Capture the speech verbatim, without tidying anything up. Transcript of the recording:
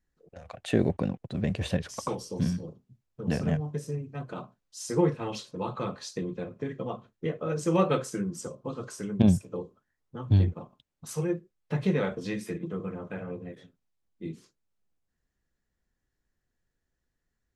なんか中国のこと勉強したりとかか。そうそううん。そう。でもだよね。それも別になんか、すごい楽しくてワクワクしてみたいなっていうか、まあ、いや、あそうワクワクするんですよ。ワクワクするんうん。ですけど、なんうん。ていうか、それだけではやっぱ人生でいろいろ与えられないっていう